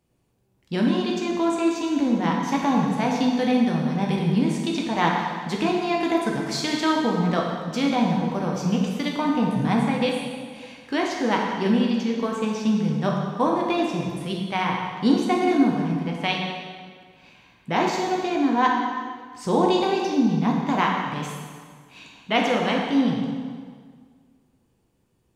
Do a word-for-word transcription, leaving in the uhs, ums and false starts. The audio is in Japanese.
読売中高生新聞は社会の最新トレンドを学べるニュース記事から受験に役立つ学習情報などじゅう代の心を刺激するコンテンツ満載です。詳しくは読売中高生新聞のホームページやツイッター、インスタグラムをご覧ください。来週のテーマは総理大臣になったらです。ラジオバイティーン